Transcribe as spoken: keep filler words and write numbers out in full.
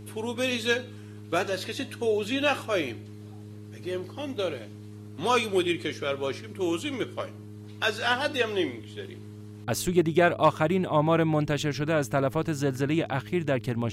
فرو بریزه بعد از کسی توضیح نخواهیم. اگه امکان داره ما اگه مدیر کشور باشیم توضیح میخوایم، از احدی هم نمیگذاریم. از سوی دیگر آخرین آمار منتشر شده از تلفات زلزله اخیر در کرمانشاه